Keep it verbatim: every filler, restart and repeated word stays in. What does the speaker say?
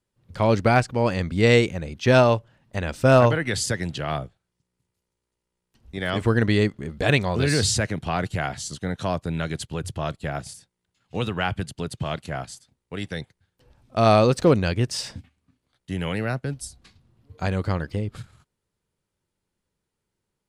College basketball, N B A, N H L, N F L. I better get a second job. You know, if we're going to be betting all we're this, we're going to do a second podcast. It's going to call it the Nuggets Blitz podcast or the Rapids Blitz podcast. What do you think? Uh, let's go with Nuggets. Do you know any Rapids? I know Connor Cape.